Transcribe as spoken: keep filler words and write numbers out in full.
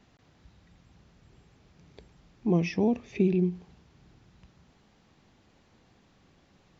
мажор фильм